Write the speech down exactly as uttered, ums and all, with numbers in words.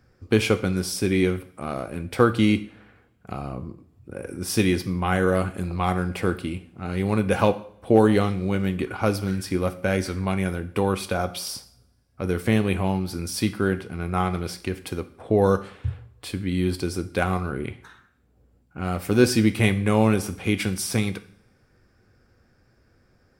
bishop in this city of uh, in Turkey. Um, the city is Myra in modern Turkey. Uh, he wanted to help poor young women get husbands. He left bags of money on their doorsteps of their family homes in secret, an anonymous gift to the poor to be used as a dowry. Uh, for this, he became known as the patron saint